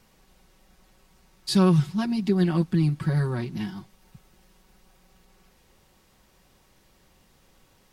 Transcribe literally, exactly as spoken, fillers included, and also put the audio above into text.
So let me do an opening prayer right now.